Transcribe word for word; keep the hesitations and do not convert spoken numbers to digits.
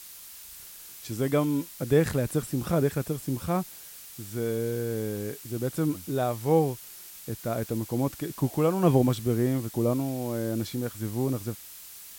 שזה גם הדרך לייצר שמחה, הדרך לייצר שמחה, זה, זה בעצם לעבור את, ה, את המקומות, כולנו נעבור משברים, וכולנו אנשים יחזבו, נחזב